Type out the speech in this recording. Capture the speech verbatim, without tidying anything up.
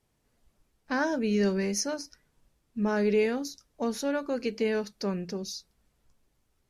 ¿Ha habido besos, magreos o solo coqueteos tontos?